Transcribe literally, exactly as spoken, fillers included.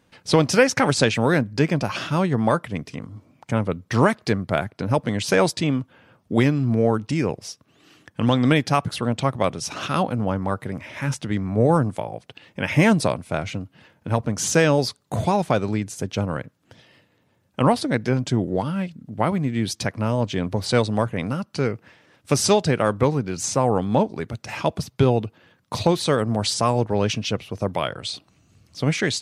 So in today's conversation, we're going to dig into how your marketing team can have a direct impact in helping your sales team win more deals. And among the many topics we're going to talk about is how and why marketing has to be more involved in a hands-on fashion in helping sales qualify the leads they generate. And we're also going to get into why, why we need to use technology in both sales and marketing, not to facilitate our ability to sell remotely, but to help us build closer and more solid relationships with our buyers. So make sure you